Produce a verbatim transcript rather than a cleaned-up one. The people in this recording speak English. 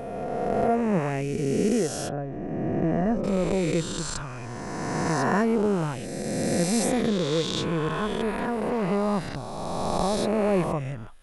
Away from him.